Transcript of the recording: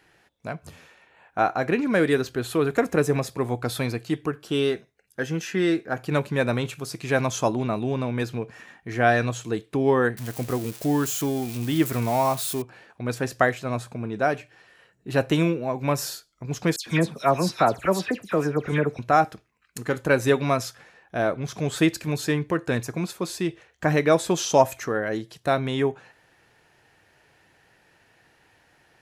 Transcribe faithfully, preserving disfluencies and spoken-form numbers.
né? A, a grande maioria das pessoas... Eu quero trazer umas provocações aqui, porque a gente, aqui na Alquimiadamente, você que já é nosso aluno, aluna, ou mesmo já é nosso leitor, já comprou algum curso, um livro nosso, ou mesmo faz parte da nossa comunidade, já tem um, algumas, alguns conhecimentos avançados. Para você que talvez é o primeiro contato, eu quero trazer algumas, uh, uns conceitos que vão ser importantes. É como se fosse carregar o seu software aí, que está meio...